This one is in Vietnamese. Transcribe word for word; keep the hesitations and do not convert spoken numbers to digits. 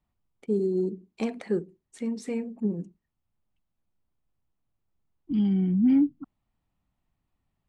thì em thử xem xem. Ừ. Ừm,